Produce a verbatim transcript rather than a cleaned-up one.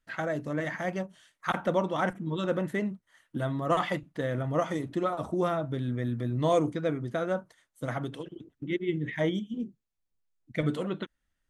اتحرقت ولا اي حاجه. حتى برضو عارف الموضوع ده بان فين؟ لما راحت لما راحوا يقتلوا اخوها بال... بال... بالنار وكده بالبتاع ده، فراح بتقول له جيبي من الحقيقي. كانت بتقول له